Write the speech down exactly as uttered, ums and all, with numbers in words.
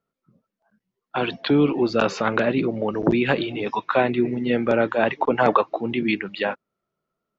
Arthur uzasanga ari umuntu wiha intego kandi w'umunyembaraga ariko ntabwo akunda ibintu bya